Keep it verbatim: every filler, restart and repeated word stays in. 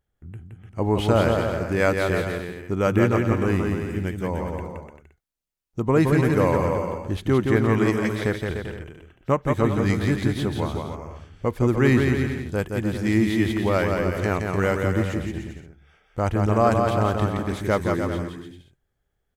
I will say at the outset that I do not believe in a God. The belief in a God is still generally accepted, not because of the existence of one, but for the reason that it is the easiest way to account for our conditions, but in the light of scientific discoveries,